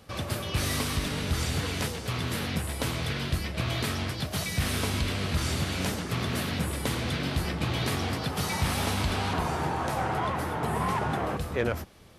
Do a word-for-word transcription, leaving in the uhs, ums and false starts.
In a